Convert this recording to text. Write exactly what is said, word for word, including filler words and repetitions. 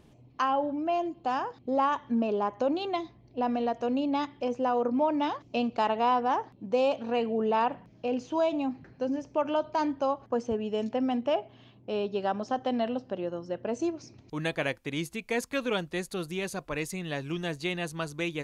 aumenta la melatonina. La melatonina es la hormona encargada de regular el sueño. Entonces, por lo tanto, pues evidentemente eh, llegamos a tener los periodos depresivos. Una característica es que durante estos días aparecen las lunas llenas más bellas